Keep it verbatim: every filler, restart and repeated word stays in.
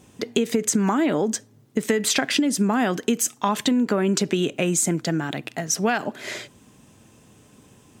if it's mild, if the obstruction is mild, it's often going to be asymptomatic as well.